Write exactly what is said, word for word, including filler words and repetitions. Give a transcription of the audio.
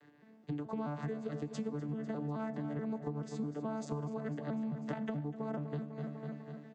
Indo kuma har za ta ci gaba da murzawa da rama kuma su da ba sauran waɗanda an manta don bukwaran